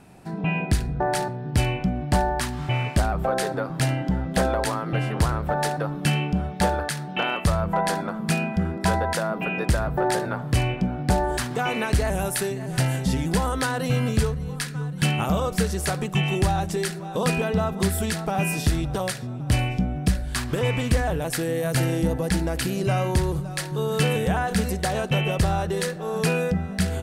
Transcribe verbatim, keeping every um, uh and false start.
Die for the dough. Tell her one, make she wine for the dough. Tell her nine five for the no. Tell her die for the die for the no. Ghana girl say she want marry me yo. I hope say she sabi kukuwache. Hope your love go sweet past the sheet up. Baby girl, I swear, I say your body na killer oh. Oh, yeah, I get it tired of your body. Oh,